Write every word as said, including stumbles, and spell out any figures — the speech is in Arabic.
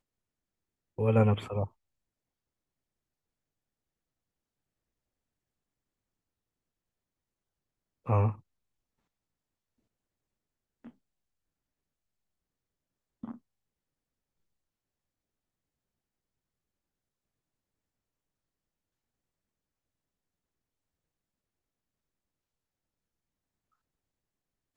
ولا انا بصراحة. اه.